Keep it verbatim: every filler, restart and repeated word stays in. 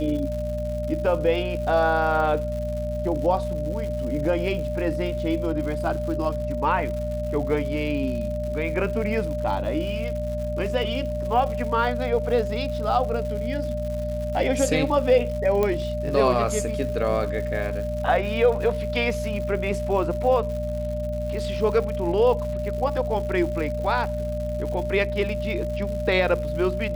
e também uh, que eu gosto muito e ganhei de presente aí, meu aniversário foi nove de maio, que eu ganhei, ganhei Gran Turismo, cara. Aí, mas aí, nove de maio ganhei o presente lá, o Gran Turismo. Aí eu joguei Sim. uma vez até hoje, entendeu? Nossa, que droga, cara. Aí eu, eu fiquei assim pra minha esposa, pô, que esse jogo é muito louco, porque quando eu comprei o Play quatro, eu comprei aquele de, de um tera pros meus meninos.